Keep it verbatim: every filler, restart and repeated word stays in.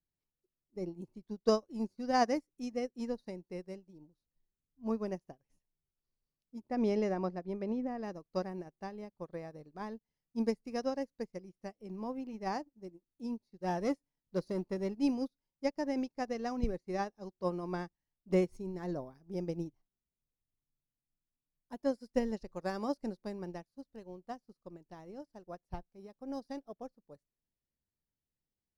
del Instituto InCiudades y, de, y docente del D I M U S. Muy buenas tardes. Y también le damos la bienvenida a la doctora Natalia Correa del Val, investigadora especialista en movilidad del InCiudades, docente del D I M U S y académica de la Universidad Autónoma de Sinaloa. Bienvenida. A todos ustedes les recordamos que nos pueden mandar sus preguntas, sus comentarios al WhatsApp que ya conocen o, por supuesto,